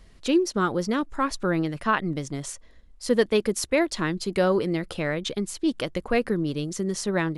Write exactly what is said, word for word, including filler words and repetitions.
James Mott was now prospering in the cotton business, so that they could spare time to go in their carriage and speak at the Quaker meetings in the surrounding